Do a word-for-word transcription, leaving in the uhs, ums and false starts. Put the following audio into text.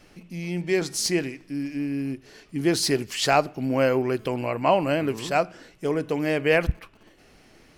E em vez de ser, em vez de ser fechado, como é o leitão normal, não é? Uhum. Fechado, é o leitão é aberto